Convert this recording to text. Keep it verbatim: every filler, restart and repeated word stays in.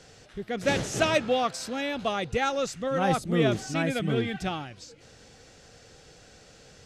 Here comes that sidewalk slam by Dallas Murdoch. Nice we have seen nice it a million move. times.